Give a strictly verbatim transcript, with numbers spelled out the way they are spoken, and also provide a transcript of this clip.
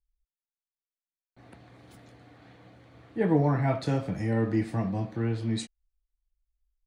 You ever wonder how tough an A R B front bumper is when you